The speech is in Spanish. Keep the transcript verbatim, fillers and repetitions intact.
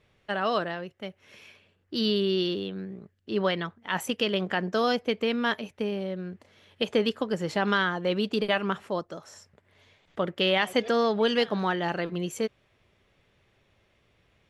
ahora, ¿viste? Y, y bueno, así que le encantó este tema, este, este disco que se llama Debí tirar más fotos, porque Ay, hace yo todo, vuelve como a la reminiscencia